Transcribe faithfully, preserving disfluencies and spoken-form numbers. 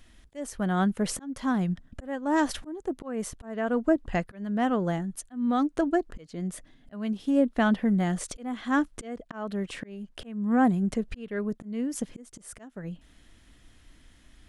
This went on for some time, but at last one of the boys spied out a woodpecker in the meadowlands among the wood pigeons, and when he had found her nest in a half-dead alder tree, came running to Peter with the news of his discovery.